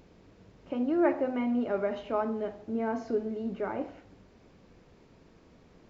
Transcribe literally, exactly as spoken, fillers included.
can you recommend me a restaurant near Soon Lee Drive